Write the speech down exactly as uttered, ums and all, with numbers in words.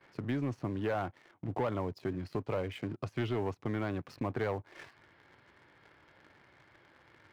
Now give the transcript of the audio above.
бизнесом. Я буквально вот сегодня с утра еще освежил воспоминания, посмотрел